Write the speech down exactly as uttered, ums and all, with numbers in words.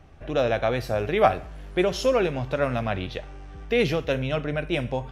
altura de la cabeza del rival, pero solo le mostraron la amarilla. Tello terminó el primer tiempo